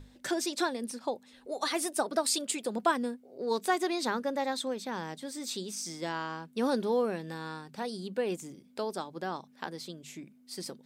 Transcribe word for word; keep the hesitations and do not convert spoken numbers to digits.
科系串联之后，我还是找不到兴趣，怎么办呢？我在这边想要跟大家说一下啦，就是其实啊，有很多人啊，他一辈子都找不到他的兴趣是什么。